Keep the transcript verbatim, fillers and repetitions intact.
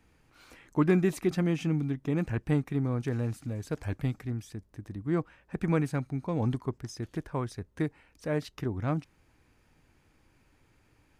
골든디스크에 참여해주시는 분들께는 달팽이 크림 원조 엘란슬라에서 달팽이 크림 세트 드리고요. 해피머니 상품권 원두커피 세트, 타월 세트, 쌀 십 킬로그램